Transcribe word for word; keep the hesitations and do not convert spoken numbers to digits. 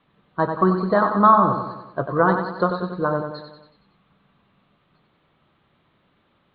I pointed out Mars, a bright dot of light.